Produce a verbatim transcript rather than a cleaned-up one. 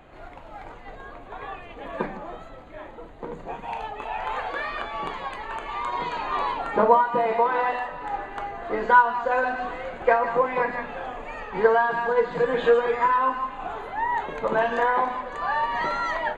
Devontae Bryant is now seventh. California, your last place finisher right now from N Merrill.